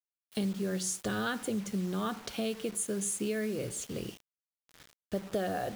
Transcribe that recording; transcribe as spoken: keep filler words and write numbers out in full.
and you're starting to not take it so seriously. But the,